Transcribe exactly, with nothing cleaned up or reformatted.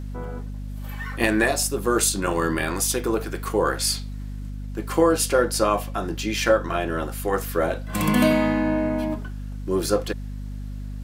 And that's the verse to Nowhere Man. Let's take a look at the chorus. The chorus starts off on the G sharp minor on the fourth fret, moves up to